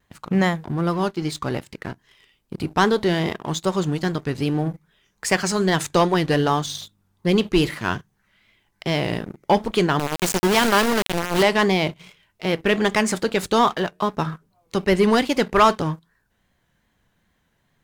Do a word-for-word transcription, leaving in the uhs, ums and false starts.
εύκολο. Ναι. Ομολογώ ότι δυσκολεύτηκα. Γιατί πάντοτε ο στόχος μου ήταν το παιδί μου. Ξέχασα τον εαυτό μου εντελώς. Δεν υπήρχα. Ε, όπου και να ήμουν. Σε δουλειά να ήμουν και μου λέγανε ε, πρέπει να κάνεις αυτό και αυτό. Όπα, το παιδί μου έρχεται πρώτο.